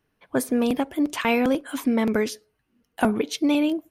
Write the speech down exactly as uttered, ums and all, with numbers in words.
was made up entirely of members originating